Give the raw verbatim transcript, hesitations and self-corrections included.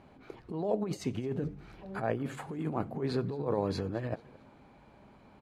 Logo em seguida, aí foi uma coisa dolorosa, né?